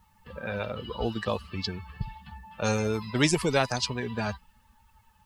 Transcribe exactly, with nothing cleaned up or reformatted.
uh, all the Gulf region. Uh, the reason for that, actually, that